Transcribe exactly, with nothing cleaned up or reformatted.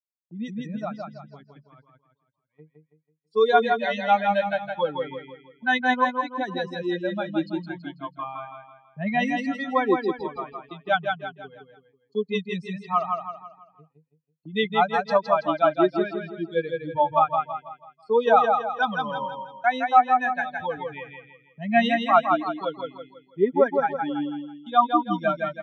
ဒီနေ့သတင်းစာရှင်းလင်းပွဲကျင်းပခဲ့ဆိုရပြည်တိုင်းသားများနဲ့တိုက်ပွဲတွေနိုင်ငံတော်ကိုခက်ရစရေးလက်မှတ်ရေးထိုးပြီးနောက်ပိုင်းနိုင်ငံရေးဆွေးနွေးပွဲတွေဖြစ်ပေါ်လာတင်ပြနေတဲ့ဆိုတင်တင်စဉ်ထားတာဒီနေ့၅၆ပါတီကရေးဆွဲပြုခဲ့တဲ့ဒီပေါ်ပါဆိုရတက်မလို့တိုင်းရင်းသားများနဲ့တိုက်ပွဲတွေနိုင်ငံရေးပါတီအဖွဲ့တွေလေးဖွဲ့ထိုင်ပြီးပြည်ထောင်စုညီလာခံ